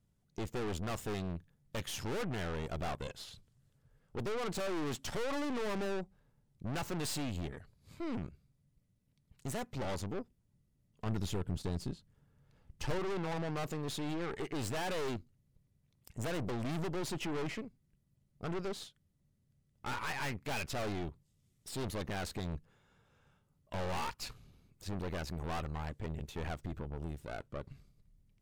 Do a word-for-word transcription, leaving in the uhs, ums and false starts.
if there was nothing extraordinary about this. What they want to tell you is totally normal, nothing to see here. Hmm. Is that plausible under the circumstances? Totally normal, nothing to see here? Is that a is that a believable situation under this? I, I, I got to tell you, seems like asking a lot. Seems like asking a lot, in my opinion, to have people believe that. But